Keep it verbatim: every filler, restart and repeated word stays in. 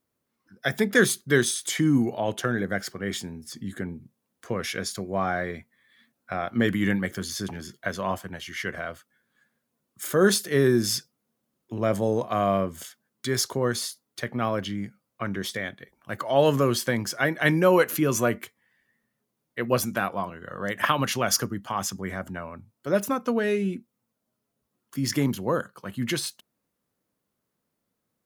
I think there's there's two alternative explanations you can push as to why uh, maybe you didn't make those decisions as often as you should have. First is level of discourse, technology, understanding. Like all of those things. I, I know it feels like it wasn't that long ago, right? How much less could we possibly have known? But that's not the way these games work. Like you just,